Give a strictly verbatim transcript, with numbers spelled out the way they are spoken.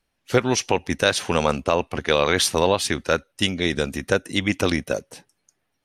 Fer-los palpitar és fonamental perquè la resta de la ciutat tinga identitat i vitalitat.